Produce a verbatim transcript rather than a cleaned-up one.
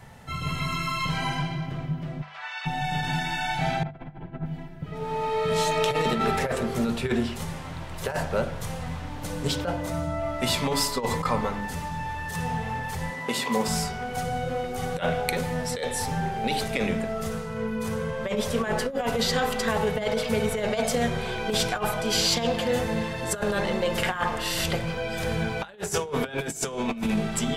Ich kenne den Betreffenden natürlich. Jasper? Nicht wahr? Ich muss durchkommen. Ich muss. Danke, setzen. Nicht genügen. Wenn ich die Matura geschafft habe, werde ich mir die Servette nicht auf die Schenkel, sondern in den Kragen stecken. Also, wenn es um die